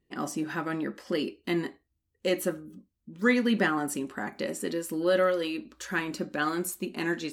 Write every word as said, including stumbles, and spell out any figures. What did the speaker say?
else you have on your plate. And it's a really balancing practice. It is literally trying to balance the energies